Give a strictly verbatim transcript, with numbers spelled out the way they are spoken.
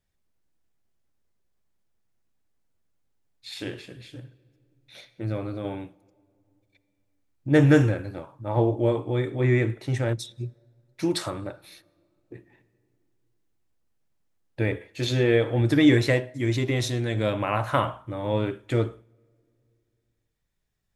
是是是，那种那种嫩嫩的那种，然后我我我有点挺喜欢吃猪肠的。对，就是我们这边有一些有一些店是那个麻辣烫，然后就